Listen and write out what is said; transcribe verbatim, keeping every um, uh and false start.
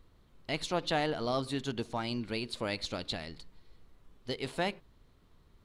Extra child allows you to define rates for extra child. The effect